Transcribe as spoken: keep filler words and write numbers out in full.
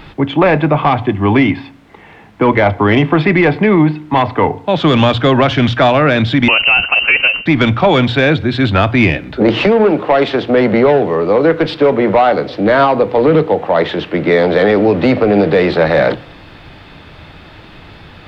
which led to the hostage release. Bill Gasparini for C B S News, Moscow. Also in Moscow, Russian scholar and C B S Stephen Cohen says this is not the end. The human crisis may be over, though there could still be violence. Now the political crisis begins, and it will deepen in the days ahead.